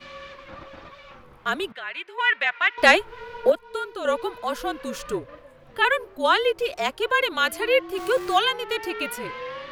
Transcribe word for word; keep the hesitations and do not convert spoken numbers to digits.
আমি গাড়ি ধোয়ার ব্যাপারটায় অত্যন্ত রকম অসন্তুষ্ট কারণ কোয়ালিটি একেবারে মাঝারির থেকেও তলানিতে ঠেকেছে।